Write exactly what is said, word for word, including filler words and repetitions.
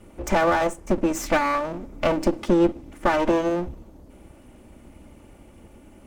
tell us to be strong and to keep fighting